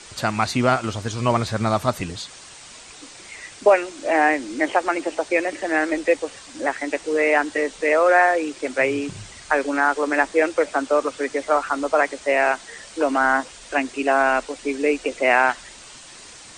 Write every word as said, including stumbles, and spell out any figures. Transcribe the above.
marcha masiva, los accesos no van a ser nada fáciles. Bueno, eh, en estas manifestaciones generalmente pues la gente acude antes de hora y siempre hay alguna aglomeración, pero están todos los servicios trabajando para que sea lo más tranquila posible y que sea